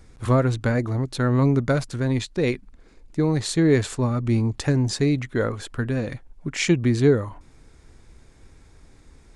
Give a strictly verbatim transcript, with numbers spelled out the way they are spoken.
Nevada's bag limits are among the best of any state, the only serious flaw being ten sage grouse per day, which should be zero.